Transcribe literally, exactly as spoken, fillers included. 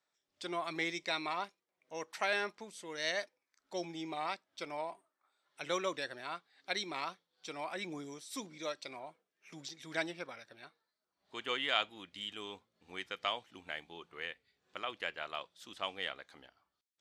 ကျွန်တော်အမေရိကန်မှာဟို Triumph Food ဆိုတဲ့ကုမ္ပဏီမှာကျွန်တော်အလုပ်လုပ်တယ်ခင်ဗျာအဲ့ဒီမှာကျွန်တော်အဲ့ဒီငွေကိုစုပြီးတော့ကျွန်တော်လူလူတန်းချင်းဖြစ်ပါတယ်ခင်ဗျာကိုကျော်ကြီးကအခုဒီလိုငွေတစ်သောင်းလှူနိုင်ဖို့အတွက်ဘယ်လောက်ကြာကြာလောက်စုဆောင်းခဲ့ရလဲခင်ဗျာ